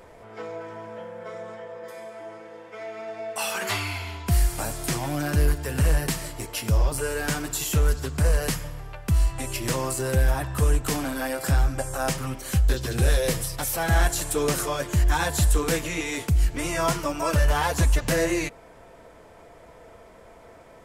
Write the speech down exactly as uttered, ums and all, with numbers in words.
یکی حاضره همه چی شده بد، یکی حاضره هر کاری کنه نیاد خم به ابرود به دلت. اصلا هرچی تو بخوای هرچی تو بگی میان دنبال هر جا که بری.